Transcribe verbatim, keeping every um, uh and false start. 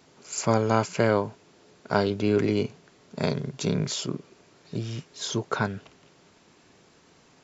Falafel Idili and